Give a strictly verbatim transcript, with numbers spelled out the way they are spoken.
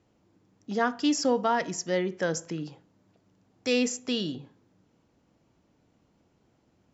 Yaki Soba is very tasty